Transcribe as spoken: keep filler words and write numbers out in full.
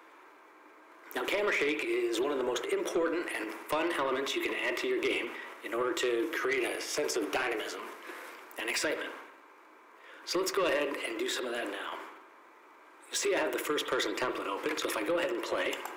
Now, Camera Shake is one of the most important and fun elements you can add to your game in order to create a sense of dynamism and excitement. So let's go ahead and do some of that now. You see I have the first person template open, so if I go ahead and play,